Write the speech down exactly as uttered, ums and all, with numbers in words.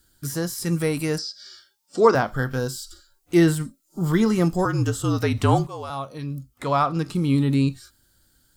exists in Vegas for that purpose is really important, just so that they don't go out and go out in the community